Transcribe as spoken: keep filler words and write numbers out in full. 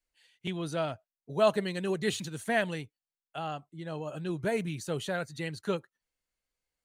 he was uh, welcoming a new addition to the family, uh, you know, a new baby. So shout out to James Cook.